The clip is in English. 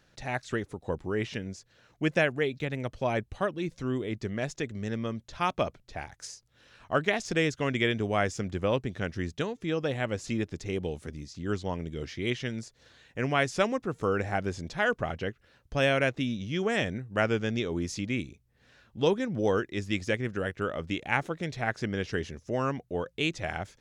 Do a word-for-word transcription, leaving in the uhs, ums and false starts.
tax rate for corporations, with that rate getting applied partly through a domestic minimum top-up tax. Our guest today is going to get into why some developing countries don't feel they have a seat at the table for these years-long negotiations, and why some would prefer to have this entire project play out at the U N rather than the O E C D. Logan Wart is the executive director of the African Tax Administration Forum, or A T A F,